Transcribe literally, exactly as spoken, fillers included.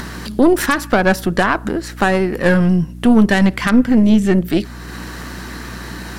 unfassbar, dass du da bist, weil ähm, du und deine Company sind weg.